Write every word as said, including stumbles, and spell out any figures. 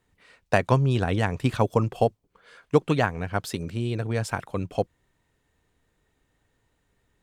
แต่ก็มีหลายอย่างที่เขาค้นพบยกตัวอย่างนะครับสิ่งที่นักวิทยาศาสตร์ค้นพบ